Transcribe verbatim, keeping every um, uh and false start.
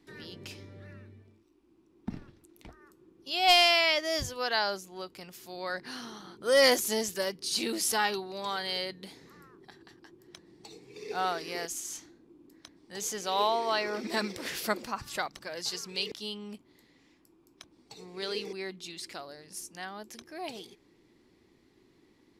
Weak. Yeah, this is what I was looking for. This is the juice I wanted. Oh, yes. This is all I remember from Pop Tropica. It's just making really weird juice colors. Now it's gray.